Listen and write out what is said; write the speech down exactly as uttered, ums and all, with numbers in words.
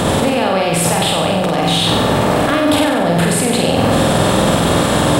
V O A Special English. I'm Carolyn Pursuti.